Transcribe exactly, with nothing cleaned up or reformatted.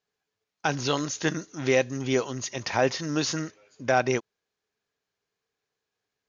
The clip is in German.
Ansonsten werden wir uns enthalten müssen, da der